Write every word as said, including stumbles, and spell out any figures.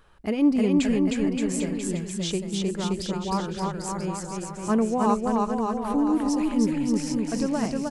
An Indian trained shaking drops of water from space. On a walk, food is a hindrance, a delay.